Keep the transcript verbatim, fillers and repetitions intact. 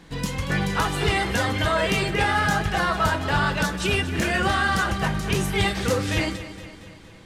А вслед за мной, ребята, ватагом чип крылата, и снег шуршит.